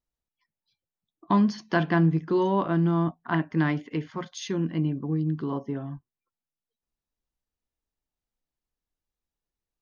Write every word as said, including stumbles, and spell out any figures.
Ond darganfu glo yno a gwnaeth ei ffortiwn yn ei fwyngloddio.